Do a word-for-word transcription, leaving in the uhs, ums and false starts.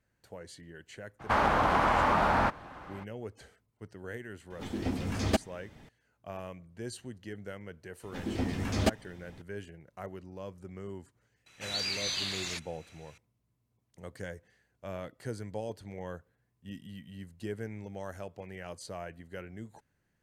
twice a year. Check the we know what the, what the Raiders' rush defense looks like. Um, this would give them a differentiating factor in that division. I would love the move, and I'd love the move in Baltimore. Okay, because uh, in Baltimore, you, you, you've given Lamar help on the outside. You've got a new